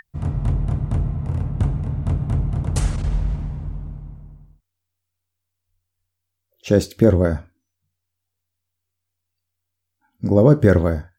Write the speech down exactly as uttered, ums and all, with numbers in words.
Часть первая. Глава первая.